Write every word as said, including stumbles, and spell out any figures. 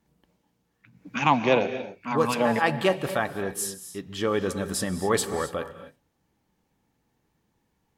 I don't get it. I, really don't I, I get the fact that it's it, Joey doesn't have the same voice for it, but